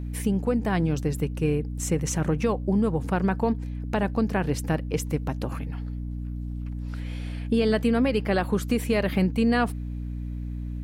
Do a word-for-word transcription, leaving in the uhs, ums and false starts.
cincuenta años desde que se desarrolló un nuevo fármaco para contrarrestar este patógeno. Y en Latinoamérica, la justicia argentina